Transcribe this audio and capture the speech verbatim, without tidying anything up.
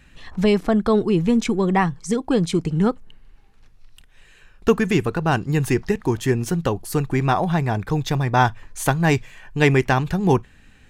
về phân công Ủy viên Trung ương Đảng giữ quyền Chủ tịch nước. Thưa quý vị và các bạn, nhân dịp Tết cổ truyền dân tộc Xuân Quý Mão hai không hai ba, sáng nay, ngày mười tám tháng một,